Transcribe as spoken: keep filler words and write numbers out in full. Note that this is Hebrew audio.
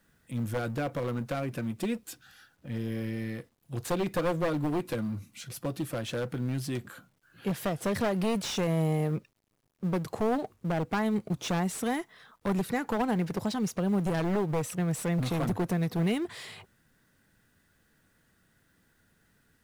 עם ועדה פרלמנטרית אמיתית, רוצה להתערב באלגוריתם של ספוטיפיי, של אפל מיוזיק. יפה, צריך להגיד שבדקו ב-אלפיים תשע עשרה, עוד לפני הקורונה, אני בטוחה שהמספרים עוד יעלו ב-עשרים עשרים, נכון. כשבדקו את הנתונים,